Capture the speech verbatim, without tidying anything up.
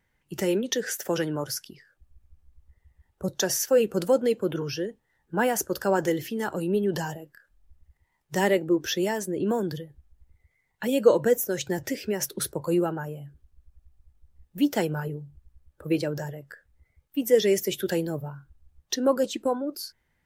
i tajemniczych stworzeń morskich. Podczas swojej podwodnej podróży Maja spotkała delfina o imieniu Darek. Darek był przyjazny i mądry, a jego obecność natychmiast uspokoiła Maję. — Witaj, Maju — powiedział Darek. — Widzę, że jesteś tutaj nowa. Czy mogę ci pomóc?